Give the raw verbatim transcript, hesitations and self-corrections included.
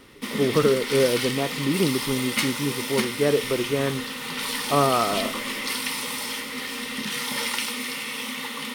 for uh, the next meeting between these two teams before we get it. But again, uh,